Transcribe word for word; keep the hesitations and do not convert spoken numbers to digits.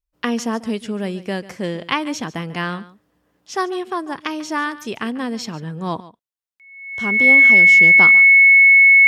艾莎推出了一个可爱的小蛋糕，上面放着艾莎及安娜的小人偶，旁边还有雪宝。